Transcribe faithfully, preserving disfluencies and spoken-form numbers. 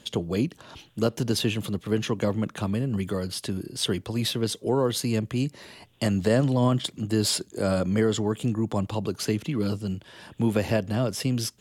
to wait, let the decision from the provincial government come in in regards to Surrey Police Service or our C M P, and then launch this uh, mayor's working group on public safety rather than move ahead now. It seems